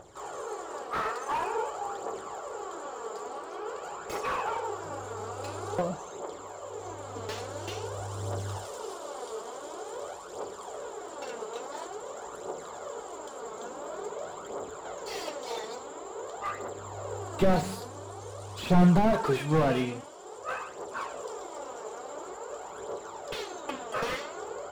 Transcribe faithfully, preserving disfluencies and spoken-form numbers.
क्या शानदार खुशबू आ रही है।